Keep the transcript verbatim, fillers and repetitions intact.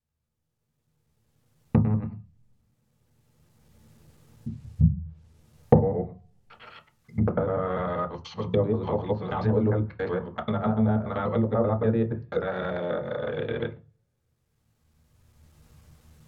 خلاص انا عايز اقول له انا انا انا انا اقول له دي